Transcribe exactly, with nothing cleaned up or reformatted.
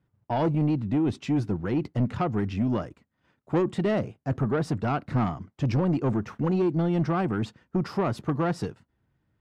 All you need to do is choose the rate and coverage you like. Quote today at Progressive dot com to join the over twenty-eight million drivers who trust Progressive.